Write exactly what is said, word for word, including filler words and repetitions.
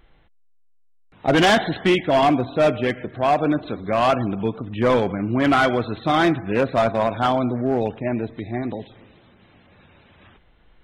I've been asked to speak on the subject, the providence of God in the book of Job, and when I was assigned this, I thought, how in the world can this be handled?